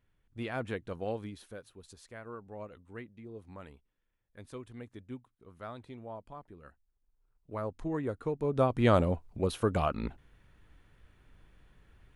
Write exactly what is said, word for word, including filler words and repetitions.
The object of all these fetes was to scatter abroad a great deal of money, and so to make the Duke of Valentinois popular, while poor Jacopo da Piano was forgotten.